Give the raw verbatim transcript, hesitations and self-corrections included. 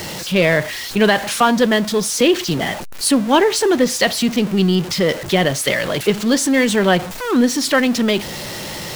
care, you know, that fundamental safety net. So what are some of the steps you think we need to get us there? Like if listeners are like, hmm, this is starting to make